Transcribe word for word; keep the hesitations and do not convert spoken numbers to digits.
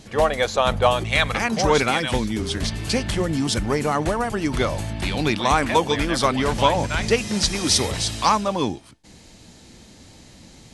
Joining us, I'm Don Hammond. Android and iPhone users, take your news and radar wherever you go. The only live local news on your phone. Dayton's news source, on the move.